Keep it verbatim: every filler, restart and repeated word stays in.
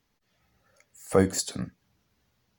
Folkestone.